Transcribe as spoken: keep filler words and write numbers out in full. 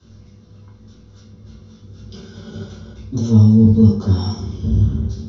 два облака